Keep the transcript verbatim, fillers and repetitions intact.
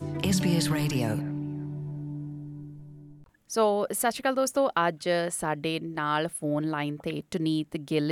S B S radio. ਸੋ ਸਤਿ ਸ਼੍ਰੀ ਅਕਾਲ ਦੋਸਤੋ, ਅੱਜ ਸਾਡੇ ਨਾਲ ਫੋਨ ਲਾਈਨ 'ਤੇ ਟਨੀਤ ਗਿੱਲ